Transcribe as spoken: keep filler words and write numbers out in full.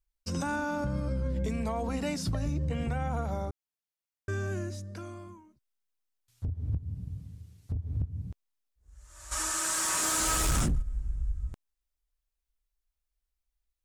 Love, you know it ain't sweet enough. Just don't.